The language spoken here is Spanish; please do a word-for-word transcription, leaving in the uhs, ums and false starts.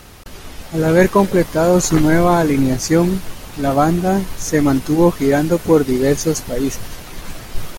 Al haber completado su nueva alineación, la banda se mantuvo girando por diversos países.